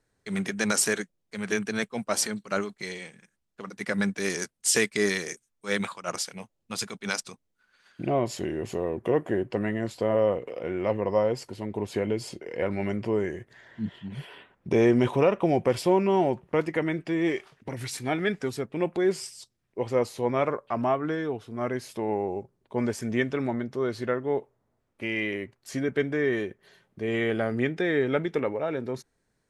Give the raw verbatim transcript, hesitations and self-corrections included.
que me intenten hacer, que me intenten tener compasión por algo que, que prácticamente sé que puede mejorarse, ¿no? No sé qué opinas tú. No, sí, o sea, creo que también está eh, las verdades que son cruciales eh, al momento de, Ujú. de mejorar como persona o prácticamente profesionalmente. O sea, tú no puedes, o sea, sonar amable o sonar esto condescendiente al momento de decir algo que sí depende del ambiente, el ámbito laboral. Entonces,